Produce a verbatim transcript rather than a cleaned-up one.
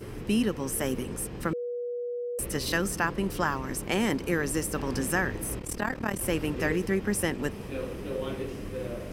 Beatable savings from to show-stopping flowers and irresistible desserts. Start by saving thirty-three percent with